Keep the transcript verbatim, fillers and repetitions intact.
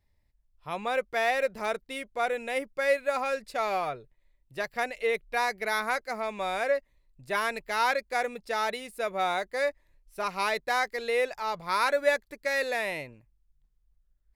हमर पैर धरती पर नहि पड़ि रहल छल जखन एकटा ग्राहक हमर जानकार कर्मचारीसभक सहायताक लेल आभार व्यक्त कयलनि।